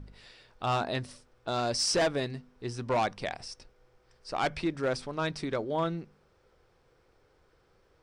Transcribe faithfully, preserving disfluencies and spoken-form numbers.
uh, and th uh, seven is the broadcast. So I P address one ninety-two dot one